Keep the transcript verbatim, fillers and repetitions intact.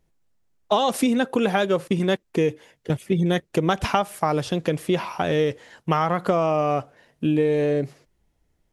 اه، في هناك كل حاجة. وفي هناك كان في هناك متحف، علشان كان في ح- معركة